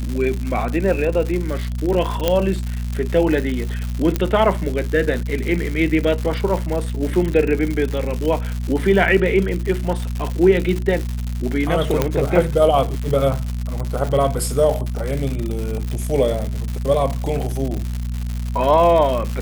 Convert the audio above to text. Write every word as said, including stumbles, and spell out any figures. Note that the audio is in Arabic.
وبعدين الرياضه دي مشهوره خالص في الدوله ديت. وانت تعرف مجددا الام ام اي دي بقت مشهوره في مصر، وفي مدربين بيدربوها، وفي لعيبه ام ام اي في مصر اقوياء جدا وبينافسوا. لو انت بحب العب ايه بقى، انا كنت بحب العب بس ده كنت ايام الطفوله يعني، كنت بلعب كونغ فو. اه